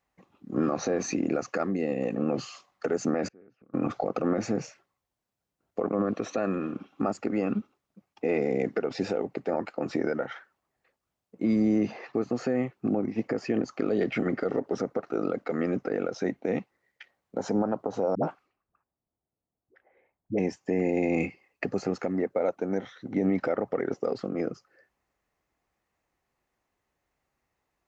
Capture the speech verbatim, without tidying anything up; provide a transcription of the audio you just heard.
no sé si las cambie en unos tres meses, unos cuatro meses. Por el momento están más que bien, eh, pero sí es algo que tengo que considerar. Y pues no sé, modificaciones que le haya hecho a mi carro, pues aparte de la camioneta y el aceite, la semana pasada, este, que pues se los cambié para tener bien mi carro para ir a Estados Unidos.